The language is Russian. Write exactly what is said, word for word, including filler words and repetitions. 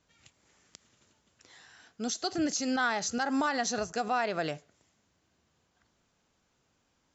ну что ты начинаешь нормально же разговаривали